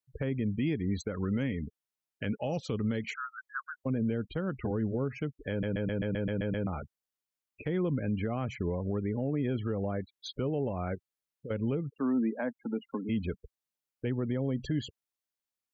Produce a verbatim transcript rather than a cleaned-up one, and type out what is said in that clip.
pagan deities that remained, and also to make sure that everyone in their territory worshipped and, and, and, and, and, and, and God. Caleb and Joshua were the only Israelites still alive who had lived through the Exodus from Egypt. They were the only two